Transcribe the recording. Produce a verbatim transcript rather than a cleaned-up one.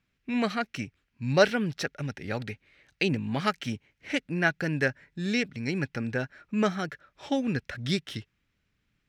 ꯃꯍꯥꯛꯀꯤ ꯃꯔꯝꯆꯠ ꯑꯃꯠꯇ ꯌꯥꯎꯗꯦ꯫ ꯑꯩꯅ ꯃꯍꯥꯛꯀꯤ ꯍꯦꯛ ꯅꯥꯀꯟꯗ ꯂꯦꯞꯂꯤꯉꯩ ꯃꯇꯝꯗ ꯃꯍꯥꯛ ꯍꯧꯅ ꯊꯒꯦꯛꯈꯤ꯫